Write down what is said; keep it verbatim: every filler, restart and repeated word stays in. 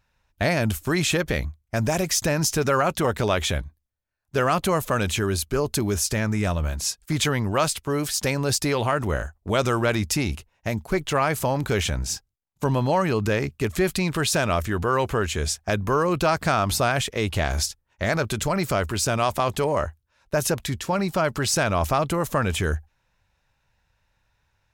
And free shipping, and that extends to their outdoor collection. Their outdoor furniture is built to withstand the elements, featuring rust-proof stainless steel hardware, weather-ready teak, and quick-dry foam cushions. For Memorial Day, get fifteen percent off your Burrow purchase at burrow.com slash ACAST and up to twenty-five percent off outdoor. That's up to twenty-five percent off outdoor furniture